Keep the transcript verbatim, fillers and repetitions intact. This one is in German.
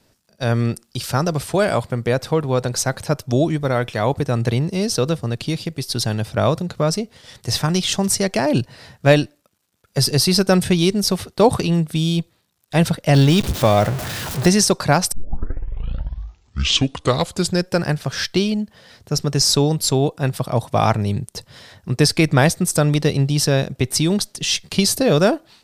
Ähm, ich fand aber vorher auch beim Berthold, wo er dann gesagt hat, wo überall Glaube dann drin ist, oder von der Kirche bis zu seiner Frau dann quasi, das fand ich schon sehr geil, weil es, es ist ja dann für jeden so doch irgendwie einfach erlebbar. Und das ist so krass. Wieso darf das nicht dann einfach stehen, dass man das so und so einfach auch wahrnimmt? Und das geht meistens dann wieder in diese Beziehungskiste, oder?